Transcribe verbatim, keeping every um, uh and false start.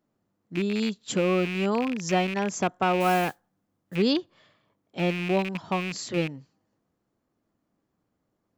Lee Choo Neo Zainal Sapari and Wong Hong Suen